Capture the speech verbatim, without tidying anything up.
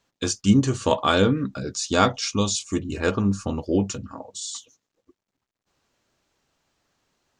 Es diente vor allem als Jagdschloss für die Herren von Rothenhaus.